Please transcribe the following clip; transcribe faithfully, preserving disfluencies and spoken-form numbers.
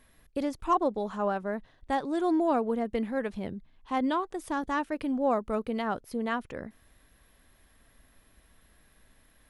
It is probable, however, that little more would have been heard of him had not the South African War broken out soon after.